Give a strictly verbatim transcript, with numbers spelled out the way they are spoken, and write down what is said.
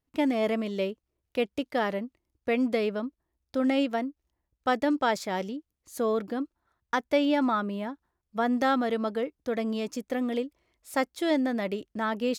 കുളിക്ക നേരമില്ലൈ, കെട്ടിക്കാരൻ, പെൺദൈവം, തുണൈവൻ, പദം പാശാലി, സോർഗം, അത്തയ്യ മാമിയ, വന്ദാ മരുമകൾ തുടങ്ങിയ ചിത്രങ്ങളിൽ സച്ചു എന്ന നടി നാഗേഷ്